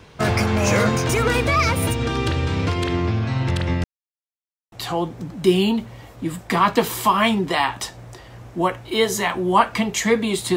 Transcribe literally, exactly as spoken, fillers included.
Sure. Do my best. Told Dean, you've got to find that. What is that? What contributes to